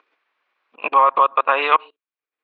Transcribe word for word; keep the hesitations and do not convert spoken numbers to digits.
बहुत-बहुत बधाई हो।